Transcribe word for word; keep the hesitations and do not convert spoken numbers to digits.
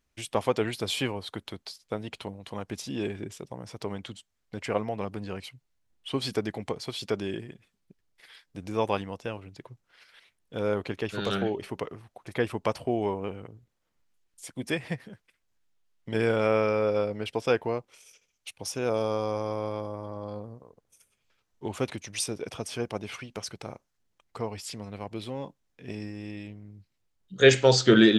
Juste parfois, tu as juste à suivre ce que te- t'indique ton, ton appétit et ça t'emmène, ça t'emmène tout naturellement dans la bonne direction. Sauf si tu as des compas, sauf si tu des, des désordres alimentaires ou je ne sais quoi. Euh, auquel cas il faut pas trop, Ouais. il faut pas, auquel cas il faut pas trop euh, s'écouter. Mais, euh, mais je pensais à quoi? Je pensais à... au fait que tu puisses être attiré par des fruits parce que ta corps estime en avoir besoin. Et Après, je pense que les,